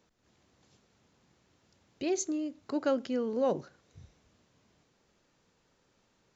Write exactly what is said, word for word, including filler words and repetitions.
песни куколки лол